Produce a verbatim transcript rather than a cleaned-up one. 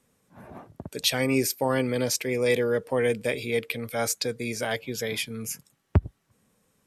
The Chinese Foreign Ministry later reported that he had confessed to these accusations.